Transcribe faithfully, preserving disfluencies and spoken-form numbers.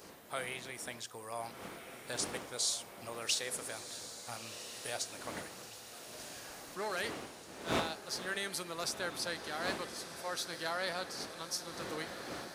how easily things go wrong. Let's make this another safe event and best in the country. Rory, uh, listen, your name's on the list there beside Gary, but unfortunately Gary had an incident at the week